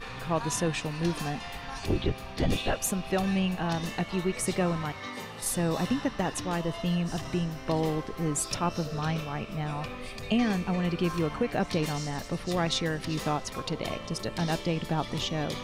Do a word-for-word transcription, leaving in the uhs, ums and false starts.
called The Social Movement. We just finished up some filming um, a few weeks ago in my So I think that that's why the theme of being bold is top of mind right now. And I wanted to give you a quick update on that before I share a few thoughts for today. Just an update about the show.